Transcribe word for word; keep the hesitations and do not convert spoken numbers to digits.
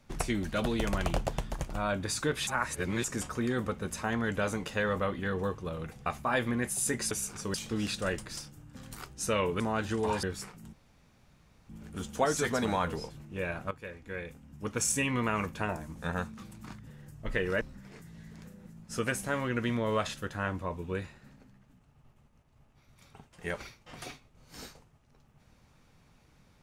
to double your money. Uh, description and risk is clear, but the timer doesn't care about your workload. Uh, five minutes, six, so it's three strikes. So the module there's, there's twice as many modules. modules. Yeah. Okay. Great. With the same amount of time. Uh huh. Okay. Right. So this time we're gonna be more rushed for time, probably. Yep.